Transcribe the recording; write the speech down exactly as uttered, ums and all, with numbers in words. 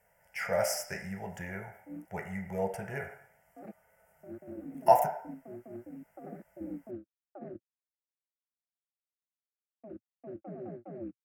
Trust that you will do what you will to do. Off the...